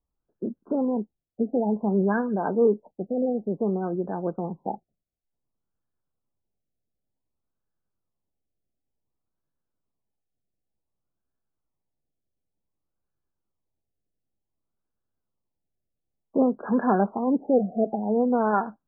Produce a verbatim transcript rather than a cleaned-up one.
见面不是完全一样的，就我见面时就没有遇到过这种事。就重考了三次才答应了